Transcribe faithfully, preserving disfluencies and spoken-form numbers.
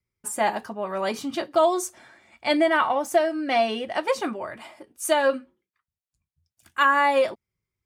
set a couple of relationship goals. And then I also made a vision board. So I